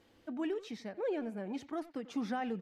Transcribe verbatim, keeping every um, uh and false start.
болючіше, ну я не знаю, ніж просто чужа людина.